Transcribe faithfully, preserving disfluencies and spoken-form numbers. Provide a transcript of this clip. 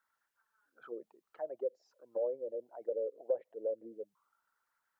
So it, it kind of gets annoying, and then I gotta rush the laundry when